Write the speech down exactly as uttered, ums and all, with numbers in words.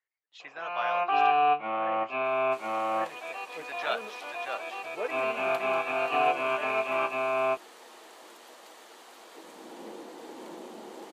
She's not a biologist. I understand. I understand. She's a judge. She's a judge. What do you need to do to